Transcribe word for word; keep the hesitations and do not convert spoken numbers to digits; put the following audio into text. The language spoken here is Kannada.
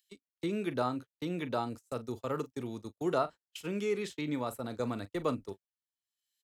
ಟಿಂಗ್ ಡಾಂಗ್ ಟಿಂಗ್ ಡಾಂಗ್ ಸದ್ದು ಹೊರಡುತ್ತಿರುವುದು ಕೂಡ ಶೃಂಗೇರಿ ಶ್ರೀನಿವಾಸನ ಗಮನಕ್ಕೆ ಬಂತು.